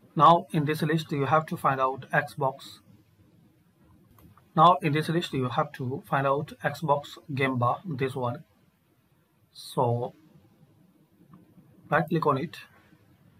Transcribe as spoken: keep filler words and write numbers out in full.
Now in this list you have to find out Xbox. Now in this list you have to find out Xbox game bar, this one. So right click on it